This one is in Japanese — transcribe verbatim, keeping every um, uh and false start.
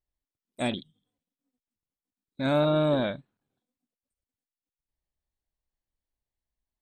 あり。ああ、